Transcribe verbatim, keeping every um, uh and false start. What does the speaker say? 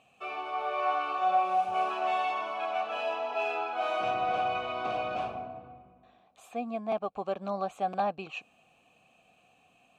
Синє небо повернулося набільш